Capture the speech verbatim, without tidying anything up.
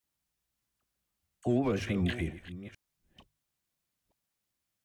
Oberschenkel